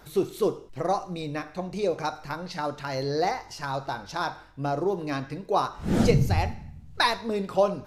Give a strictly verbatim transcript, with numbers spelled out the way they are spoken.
สุดๆเพราะมีนักท่องเที่ยวครับทั้งชาวไทยและชาวต่างชาติมาร่วมงานถึงกว่า เจ็ดแสนแปดหมื่น คน